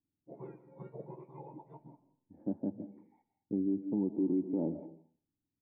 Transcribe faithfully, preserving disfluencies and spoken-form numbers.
Ese es como tu ritual.